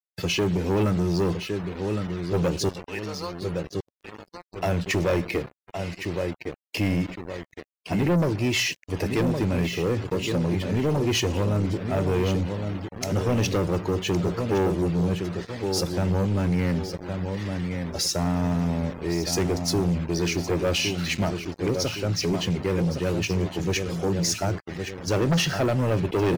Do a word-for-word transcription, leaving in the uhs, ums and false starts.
חושב בהולנד הזאת, חושב בהולנד הזאת, או בארצות הברית הזאת, ובארצות הברית הזאת, התשובה היא כן, התשובה היא כן, כי אני לא מרגיש, ותקן אותי מה אני טועה, עוד שאתה מרגיש, אני לא מרגיש שהולנד עד היום, נכון יש את ההברקות של גקפו, והוא באמת שחקן מאוד מעניין, שחקן מאוד מעניין, עשה הישג עצום בזה שהוא כבש, תשמע, הוא לא שחקן צעיר שמגיע למונדיאל ראשון וכובש בכל משחק, זה הרי מה שחלמנו עליו בתור ילד,